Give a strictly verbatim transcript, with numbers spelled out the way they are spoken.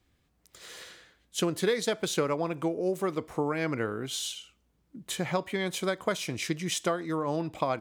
So in today's episode, I want to go over the parameters to help you answer that question. Should you start your own podcast